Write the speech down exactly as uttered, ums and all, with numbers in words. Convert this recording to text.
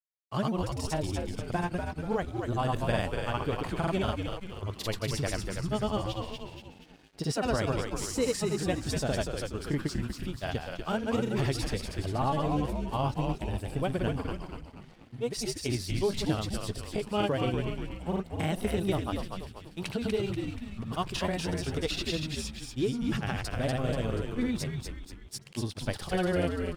I want to tell you about a great live event I've got coming up on the twenty-seventh of March. To celebrate six episodes of Recruiting Future, I'm going to be hosting a live Arthur Anything webinar. This is your chance to pick my brain on everything life, including market trends and predictions, the impact of A I on recruiting, skills-based hiring,